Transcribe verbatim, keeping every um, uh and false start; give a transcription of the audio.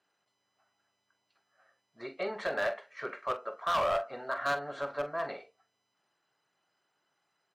The Internet should put the power in the hands of the many.